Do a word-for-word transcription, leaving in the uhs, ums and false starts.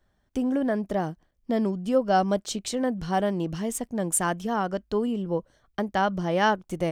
ತಿಂಗ್ಳು ನಂತ್ರ ನನ್ ಉದ್ಯೋಗ ಮತ್ ಶಿಕ್ಷಣದ್ ಭಾರನ್ ನಿಭಾಯ್ಸಕ್ ನಂಗ್ ಸಾಧ್ಯ ಆಗತ್ತೋ ಇಲ್ವೋ ಅಂತ ಭಯ ಆಗ್ತಿದೆ.